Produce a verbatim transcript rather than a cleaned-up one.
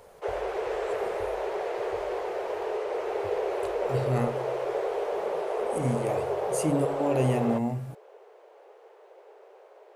Ajá. Y ya. Si no, ahora ya no.